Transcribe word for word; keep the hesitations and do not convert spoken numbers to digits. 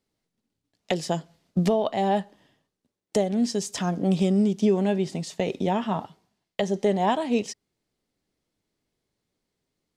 Altså, hvor er dannelsestanken henne i de undervisningsfag, jeg har? Altså, den er der helt